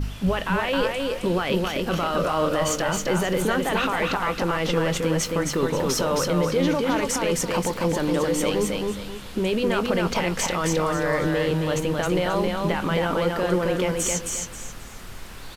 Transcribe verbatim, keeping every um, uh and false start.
What I like, like about, about all of this stuff, stuff is that it's not that hard to optimize your listings for Google. So, so in the digital product space, a couple things I'm noticing. Maybe not putting text on your main listing thumbnail. That might not look good when it gets